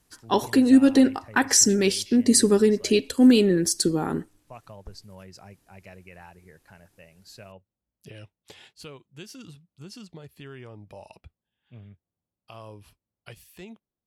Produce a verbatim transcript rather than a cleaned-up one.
auch gegenüber den Achsenmächten die Souveränität Rumäniens zu wahren. Yeah. So this is this is my theory on Bob. Mm-hmm. Of I think